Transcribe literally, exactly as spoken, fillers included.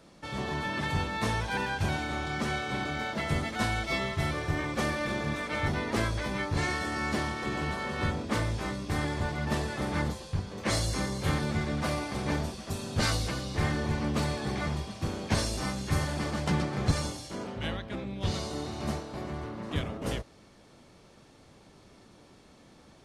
American woman, get away.